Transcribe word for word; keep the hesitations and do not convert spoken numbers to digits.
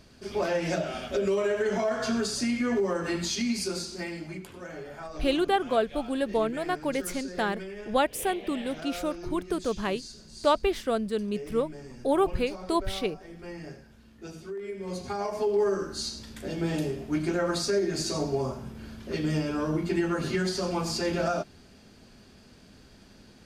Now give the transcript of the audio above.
ফেলুদার গল্পগুলো বর্ণনা করেছেন তাঁর ওয়াটসন তুল্য কিশোর খুড়তুতো ভাই তপেশ রঞ্জন মিত্র ওরফে তোপসে।